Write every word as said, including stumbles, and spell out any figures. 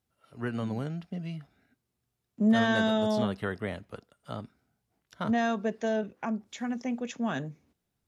Written on the Wind, maybe? No. no, no that's not a Cary Grant, but um, huh. No, but the I'm trying to think which one.